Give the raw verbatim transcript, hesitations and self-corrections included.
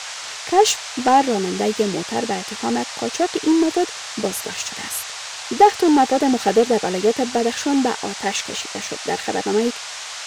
کشف بر رانندگی موتر به اتهام قاچاق این مواد بازداشت شده است. ده تن مواد مخدر در ولایت بدخشان به آتش کشیده شد. در خبرنامه